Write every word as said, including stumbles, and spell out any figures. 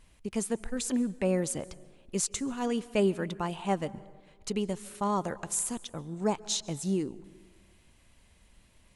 because the person who bears it is too highly favored by heaven to be the father of such a wretch as you.